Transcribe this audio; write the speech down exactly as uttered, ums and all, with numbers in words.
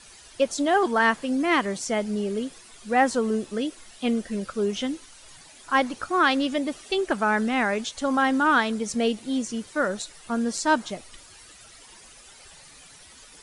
"It's no laughing matter," said Neelie, resolutely, in conclusion. "I decline even to think of our marriage till my mind is made easy first on the subject."